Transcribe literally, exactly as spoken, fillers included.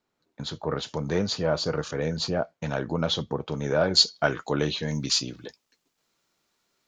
En su correspondencia hace referencia en algunas oportunidades al Colegio Invisible.